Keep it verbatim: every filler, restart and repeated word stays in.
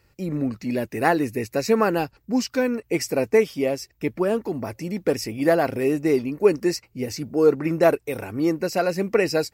y multilaterales de esta semana buscan estrategias que puedan combatir y perseguir a las redes de delincuentes y así poder brindar herramientas a las empresas